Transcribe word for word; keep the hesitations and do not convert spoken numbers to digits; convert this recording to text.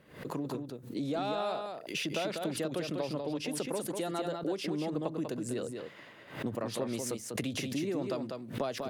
Круто. Круто. Я, Я считаю, что у тебя точно должно получиться, просто тебе надо очень много попыток сделать. Ну, прошло месяца три-четыре, он там пачку